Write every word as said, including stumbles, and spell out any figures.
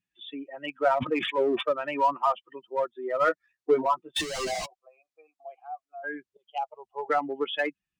to see any gravity flow from any one hospital towards the other. We want to see a level playing field. We have now the capital programme oversight